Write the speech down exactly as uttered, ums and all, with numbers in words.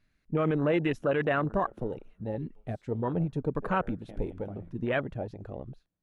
Norman laid this letter down thoughtfully. Then, after a moment, he took up a copy of his paper and looked through the advertising columns.